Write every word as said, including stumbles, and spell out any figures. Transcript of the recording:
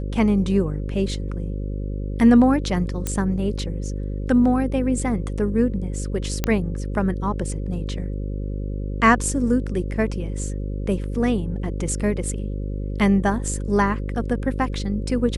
can endure patiently. And the more gentle some natures, the more they resent the rudeness which springs from an opposite nature. Absolutely courteous, they flame at discourtesy, and thus lack of the perfection to which